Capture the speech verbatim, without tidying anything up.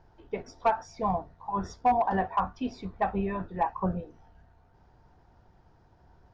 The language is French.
d'extraction correspond à la partie supérieure de la colline.